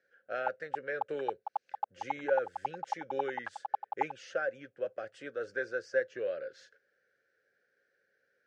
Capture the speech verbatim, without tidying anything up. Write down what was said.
Atendimento dia vinte e dois em Charito, a partir das dezessete horas.